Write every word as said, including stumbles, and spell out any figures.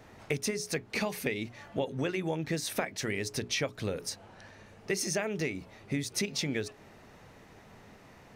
It is to coffee what Willy Wonka's factory is to chocolate. This is Andy, who's teaching us